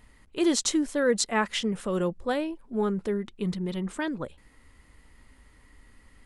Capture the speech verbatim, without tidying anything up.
It is two-thirds action photo play, one-third intermittent friendly.